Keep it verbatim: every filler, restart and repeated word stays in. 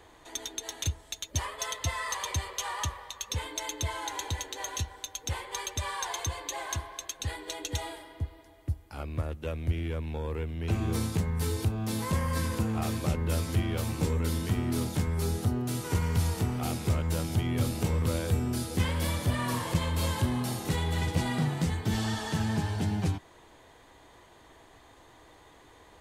Amada mia, amore mio, amada mia, amore mio, amada mia, amore.